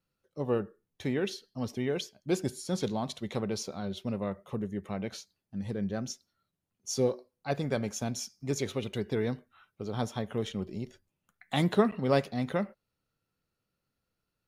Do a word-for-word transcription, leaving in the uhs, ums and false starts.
over two years, almost three years. Basically, since it launched, we covered this as one of our code review projects and hidden gems. So I think that makes sense. It gets you exposure to Ethereum because it has high correlation with E T H. Anchor, we like Anchor.